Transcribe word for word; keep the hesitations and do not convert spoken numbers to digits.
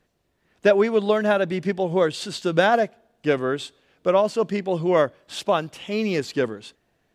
That we would learn how to be people who are systematic givers, but also people who are spontaneous givers.